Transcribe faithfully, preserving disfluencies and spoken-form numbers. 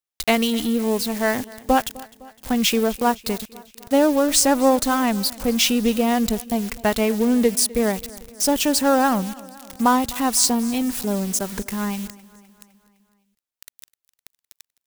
any evil to her, but when she reflected, there were several times when she began to think that a wounded spirit, such as her own, might have some influence of the kind.